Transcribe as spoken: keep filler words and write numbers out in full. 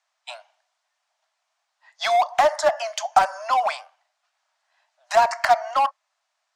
You enter into a knowing that cannot